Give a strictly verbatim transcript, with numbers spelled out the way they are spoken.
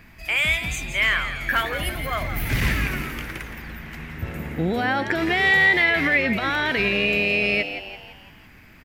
And now, Colleen Wolfe. Welcome in, everybody.